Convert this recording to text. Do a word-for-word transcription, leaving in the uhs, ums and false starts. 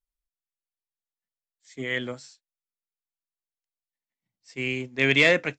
Cielos. Sí, debería de